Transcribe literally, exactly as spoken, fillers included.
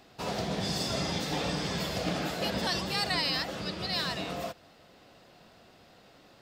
चल क्या रहा है यार, समझ में नहीं आ रहा है।